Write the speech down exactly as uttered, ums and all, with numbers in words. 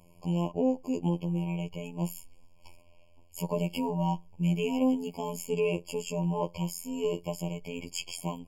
が多く求められています。そこで今日はメディア論に関する著書も多数出されている知木さん、